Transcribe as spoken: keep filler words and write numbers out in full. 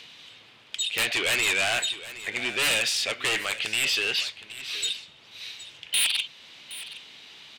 Can't do any of that. I can do this, upgrade my Kinesis.